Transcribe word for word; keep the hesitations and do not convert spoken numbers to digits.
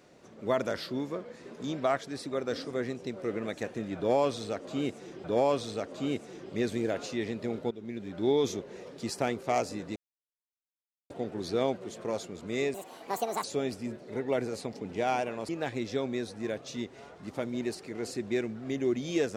guarda-chuva, e embaixo desse guarda-chuva a gente tem programa que atende idosos aqui, idosos aqui, mesmo em Irati a gente tem um condomínio do idoso que está em fase de conclusão para os próximos meses. Nós temos ações de regularização fundiária, nós, e na região mesmo de Irati, de famílias que receberam melhorias